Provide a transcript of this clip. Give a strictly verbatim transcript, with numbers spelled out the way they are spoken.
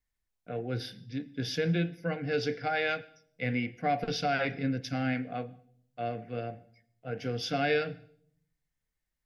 uh, was de descended from Hezekiah, and he prophesied in the time of, of uh, uh, Josiah.